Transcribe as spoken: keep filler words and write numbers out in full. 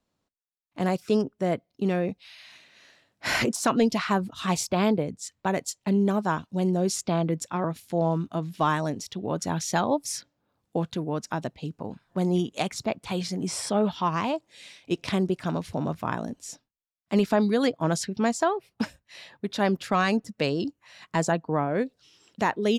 And I think that, you know, it's something to have high standards, but it's another when those standards are a form of violence towards ourselves or towards other people. When the expectation is so high, it can become a form of violence. And if I'm really honest with myself, which I'm trying to be as I grow, that leads